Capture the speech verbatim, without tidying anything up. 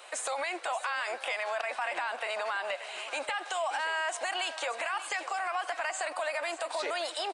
In questo momento anche ne vorrei fare tante di domande. Intanto eh, Sberlicchio, grazie ancora una volta per essere in collegamento con sì. noi in